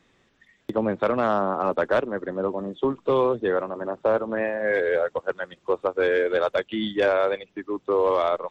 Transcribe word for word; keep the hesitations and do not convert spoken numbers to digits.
y comenzaron a, a atacarme, primero con insultos, llegaron a amenazarme, a cogerme mis cosas de, de la taquilla del instituto, a